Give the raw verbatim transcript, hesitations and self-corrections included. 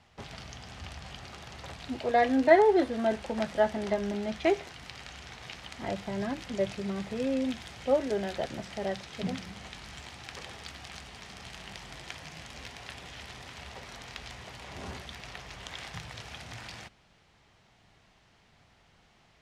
እንቁላልን በብዙ መልኩ መስራት እንደምንችል አይተናል። በቲማቲም ሁሉ ነገር መስራት ይችላል።